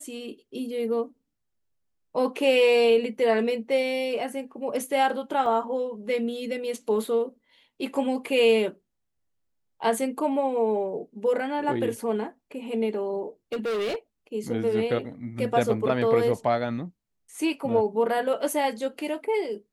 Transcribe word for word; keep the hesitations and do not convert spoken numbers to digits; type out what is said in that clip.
así y yo digo, o que literalmente hacen como este arduo trabajo de mí y de mi esposo y como que hacen como borran a la Uy, persona que generó el bebé, que hizo el pues yo creo que bebé, que de pasó pronto por también por todo eso eso. pagan, ¿no? Sí, No, como borrarlo. O sea, yo quiero que